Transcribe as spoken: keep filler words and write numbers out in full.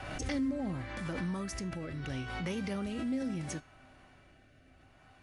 and more. But most importantly, they donate millions of